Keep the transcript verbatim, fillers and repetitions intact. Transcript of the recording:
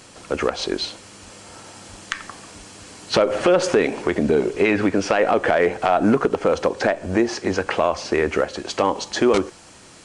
addresses. So first thing we can do is we can say, okay, uh, look at the first octet. This is a class C address. It starts two oh